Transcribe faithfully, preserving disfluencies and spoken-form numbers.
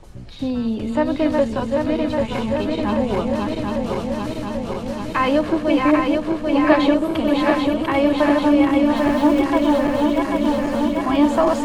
que... Sabe aquele pessoal que vira de cachorro quente na rua? Aí eu fui pegar, aí eu fui pegar um cachorro quente, aí eu falei, aí eu falei, põe essa